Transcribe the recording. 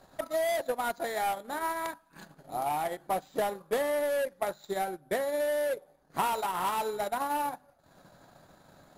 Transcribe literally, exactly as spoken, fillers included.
Okay, sumasayaw na. Ay, pasyal day, pasyal day. Hala-hala na.